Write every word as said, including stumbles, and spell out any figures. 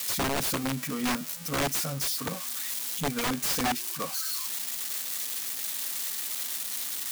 opciones solo incluían Droid Sans Pro y Droid Safe Plus.